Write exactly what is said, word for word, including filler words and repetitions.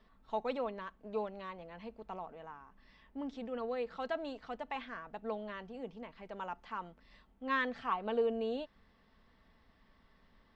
เขาก็โยนนะโยนงานอย่างนั้นให้กูตลอดเวลามึงคิดดูนะเว้ยเขาจะมีเขาจะไปหาแบบโรงงานที่อื่นที่ไหนใครจะมารับทำงานขายมะรืนนี้